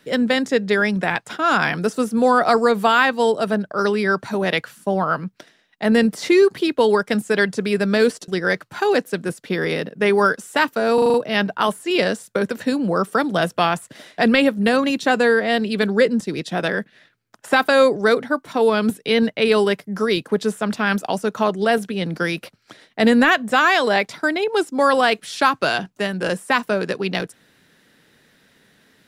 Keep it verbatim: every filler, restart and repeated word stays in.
invented during that time. This was more a revival of an earlier poetic form. And then two people were considered to be the most lyric poets of this period. They were Sappho and Alcaeus, both of whom were from Lesbos and may have known each other and even written to each other. Sappho wrote her poems in Aeolic Greek, which is sometimes also called Lesbian Greek. And in that dialect, her name was more like Shapa than the Sappho that we know.